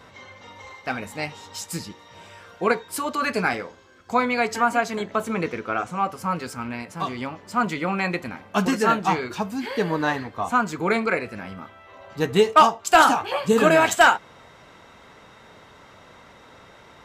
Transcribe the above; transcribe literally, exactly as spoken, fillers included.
ダメですね。執事。俺、相当出てないよ。小弓が一番最初に一発目出てるから、その後さんじゅうさんねん、さんじゅうよん、さんじゅうよんねん出てない。あ、出てない。あ、かぶってもないのか。さんじゅうごねんぐらい出てない、今。じゃあ、で、あ、来た！これは来た！